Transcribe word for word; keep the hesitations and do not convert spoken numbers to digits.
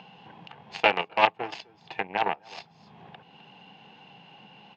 Pseudocarpus tenalis.